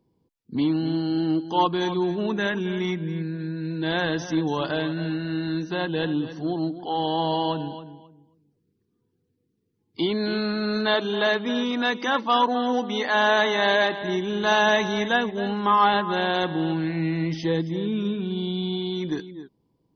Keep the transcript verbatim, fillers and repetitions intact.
من قبل هدى للناس وأنزل الفرقان إن الذين كفروا بآيات الله لهم عذاب شديد